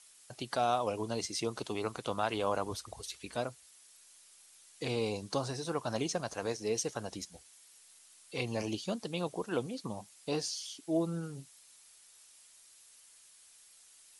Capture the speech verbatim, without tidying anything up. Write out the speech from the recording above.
o alguna decisión que tuvieron que tomar y ahora buscan justificar. Eh, entonces eso lo canalizan a través de ese fanatismo. En la religión también ocurre lo mismo. Es un